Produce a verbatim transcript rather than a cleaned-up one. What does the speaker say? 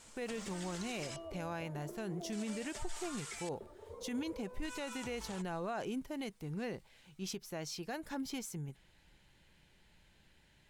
특배를 동원해 대화에 나선 주민들을 폭행했고 주민 대표자들의 전화와 인터넷 등을 이십사 시간 감시했습니다.